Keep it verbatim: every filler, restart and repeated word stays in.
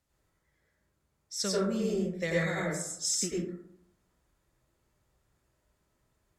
So we their hearts speak.